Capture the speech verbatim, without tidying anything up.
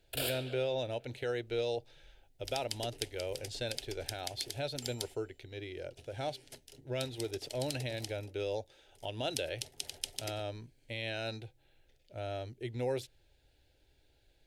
gun bill, an open carry bill, about a month ago and sent it to the House. It hasn't been referred to committee yet. The House runs with its own handgun bill on Monday um, and um, ignores